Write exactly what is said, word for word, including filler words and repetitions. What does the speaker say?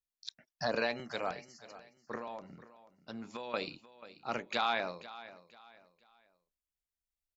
Er enghraifft, bron yn fwy ar gael.